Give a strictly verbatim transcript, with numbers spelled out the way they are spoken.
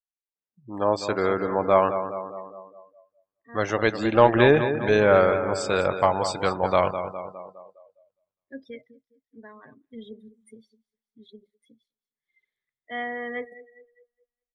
Non, c'est le, le mandarin. Moi, j'aurais dit l'anglais, mais euh, non, c'est, apparemment, c'est bien le mandarin. Ok, bah voilà, j'ai douté, j'ai douté. Euh,